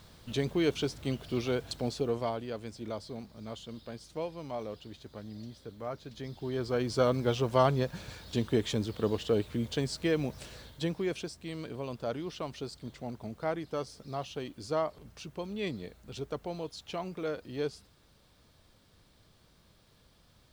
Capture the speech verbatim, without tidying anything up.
Dziękuję wszystkim, którzy sponsorowali, a więc i Lasom naszym państwowym, ale oczywiście pani minister Beacie dziękuję za jej zaangażowanie. Dziękuję księdzu proboszczowi Chwilczyńskiemu. Dziękuję wszystkim wolontariuszom, wszystkim członkom Caritas naszej za przypomnienie, że ta pomoc ciągle jest